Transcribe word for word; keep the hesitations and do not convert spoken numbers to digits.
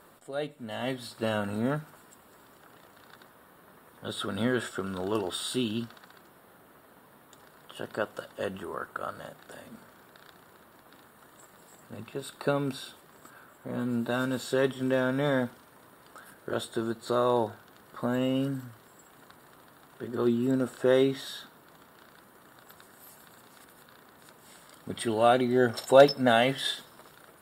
flake knives down here. This one here is from the Little C. Check out the edge work on that thing. It just comes around down this edge and down there. The rest of it's all plain. Big old uniface. Which a lot of your flake knives